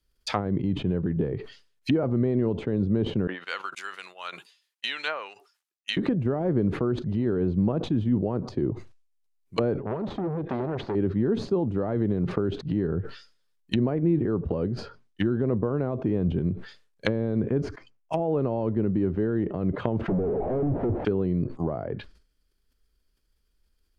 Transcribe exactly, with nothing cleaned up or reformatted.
time each and every day. If you have a manual transmission or you've ever driven one, you know you could drive in first gear as much as you want to. But once you hit the interstate, if you're still driving in first gear, you might need earplugs. You're going to burn out the engine, and it's all in all going to be a very uncomfortable, unfulfilling ride.